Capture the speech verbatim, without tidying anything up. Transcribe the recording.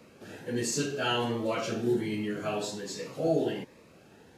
and they sit down and watch a movie in your house and they say, holy,